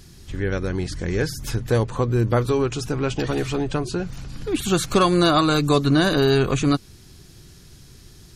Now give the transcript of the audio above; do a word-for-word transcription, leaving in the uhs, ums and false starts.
Rada Miejska jest. Te obchody bardzo uroczyste w Lesznie, panie przewodniczący? Myślę, że skromne, ale godne. osiemnastego